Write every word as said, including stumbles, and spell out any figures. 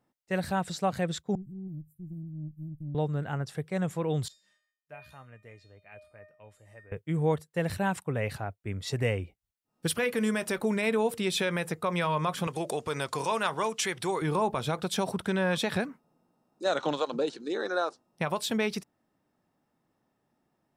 Telegraafverslaggever Koen Londen aan het verkennen voor ons. Daar gaan we het deze week uitgebreid over hebben. U hoort Telegraaf-collega Pim Cedee. We spreken nu met Koen Nederhof. Die is met de cameo Max van der Broek op een corona-roadtrip door Europa. Zou ik dat zo goed kunnen zeggen? Ja, daar komt het wel een beetje op neer inderdaad. Ja, wat is een beetje...